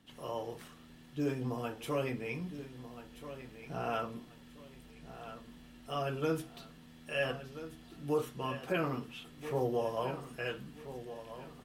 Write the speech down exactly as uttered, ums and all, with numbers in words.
of doing my training. Doing my training. Um, um, I lived at, with my parents for a while, and for a while.